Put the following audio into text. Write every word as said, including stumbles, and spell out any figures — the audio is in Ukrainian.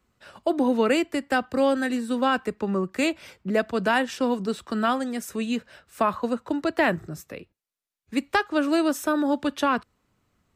Обговорити та проаналізувати помилки для подальшого вдосконалення своїх фахових компетентностей. Відтак важливо з самого початку